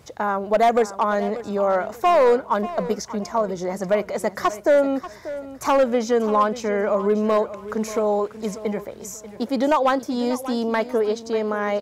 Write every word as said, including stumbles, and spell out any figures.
um, whatever's on your phone on a big screen television. It has a very it's a custom television launcher or remote control interface. If you do not want to use the micro H D M I